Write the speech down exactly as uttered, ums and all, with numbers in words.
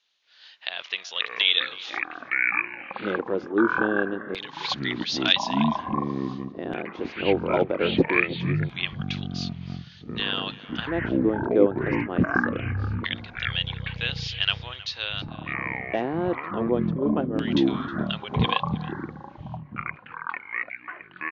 have things like native, native resolution, native screen resizing, and just an overall better experience using VMware tools. Now, I'm actually going to go and customize the settings. You're going to get the menu like this, and I'm going to add, I'm going to move my memory to, I'm going to give it